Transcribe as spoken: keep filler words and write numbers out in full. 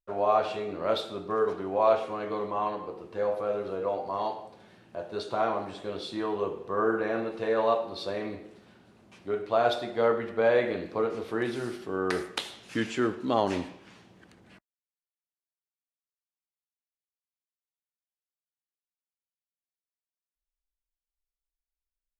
washing. The rest of the bird will be washed when I go to mount it, but the tail feathers I don't mount. At this time, I'm just going to seal the bird and the tail up in the same good plastic garbage bag and put it in the freezer for future mounting.